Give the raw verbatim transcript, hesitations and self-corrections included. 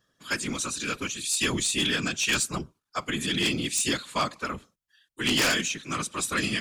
Необходимо сосредоточить все усилия на честном определении всех факторов, влияющих на распространение